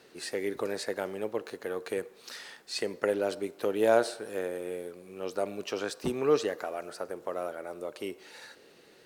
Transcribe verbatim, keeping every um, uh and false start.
y seguir con ese camino, porque creo que siempre las victorias eh, nos dan muchos estímulos y acabar nuestra temporada ganando aquí